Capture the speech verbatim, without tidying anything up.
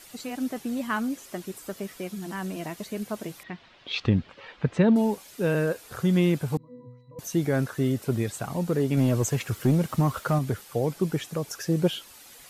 den Schirm dabei haben, dann gibt es da vielleicht irgendwann auch mehr Regenschirmfabriken. Stimmt. Erzähl mal äh, ein bisschen mehr, bevor wir auf Strotz gehen, zu dir selber. Irgendwie, was hast du früher gemacht, bevor du bei Strotz warst?